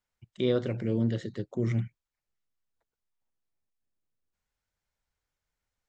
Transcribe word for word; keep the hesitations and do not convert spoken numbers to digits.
¿Qué otras preguntas se te ocurren?